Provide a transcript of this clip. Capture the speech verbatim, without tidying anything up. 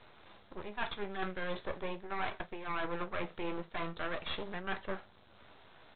What you have to remember is that the light of the eye will always be in the same direction, no matter